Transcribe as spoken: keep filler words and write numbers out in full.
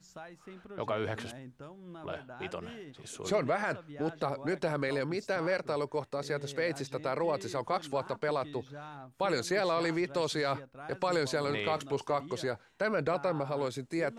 joka yhdeksäs vitonen. Siis se on vähän, mutta nythän meillä ei ole mitään vertailukohtaa sieltä Sveitsistä tai Ruotsissa. On kaksi vuotta pelattu. Paljon siellä oli vitosia ja paljon siellä on nyt kaksi plus kakkosia. Tämän datan mä haluaisin tietää.